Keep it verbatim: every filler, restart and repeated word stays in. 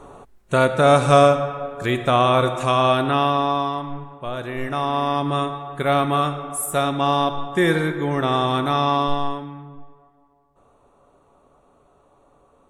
ततः कृतार्थानां परिणामक्रमसमाप्तिर्गुणानाम्